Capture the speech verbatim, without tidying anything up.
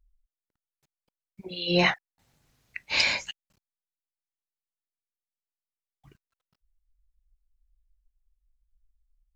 Ne.